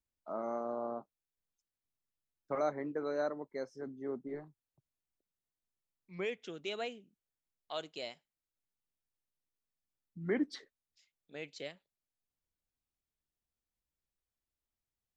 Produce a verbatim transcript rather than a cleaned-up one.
आ, थोड़ा हिंट दो यार, वो कैसी सब्जी होती है? मिर्च होती है भाई, और क्या है? मिर्च? मिर्च है।